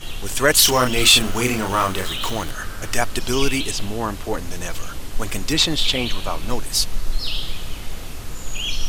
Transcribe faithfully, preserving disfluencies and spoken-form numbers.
With threats to our nation waiting around every corner, adaptability is more important than ever. When conditions change without notice,